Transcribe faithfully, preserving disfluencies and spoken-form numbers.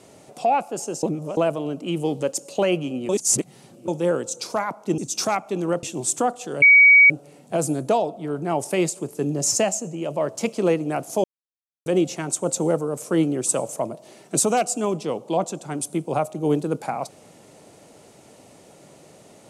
hypothesis of malevolent evil that's plaguing you. It's there, it's trapped in, it's trapped in the reputational structure. And as an adult, you're now faced with the necessity of articulating that fully of any chance whatsoever of freeing yourself from it. And so that's no joke. Lots of times people have to go into the past.